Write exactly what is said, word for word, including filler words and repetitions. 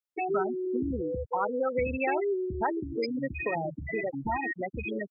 Front Audio Radio, touchscreen display, to the class messaging